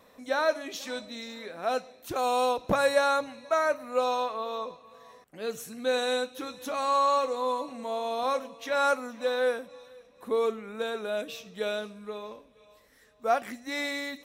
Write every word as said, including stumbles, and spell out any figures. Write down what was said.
گر شدی حتی پیامبر را اسم تو تار و مار کرده کل لشگر را. وقتی